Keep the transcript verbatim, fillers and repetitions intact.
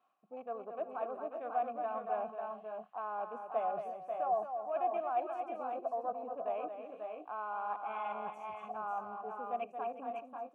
With Elizabeth, I was literally running down the, uh, the stairs. So, what a delight to be with all of you today. Uh, and um, this is an exciting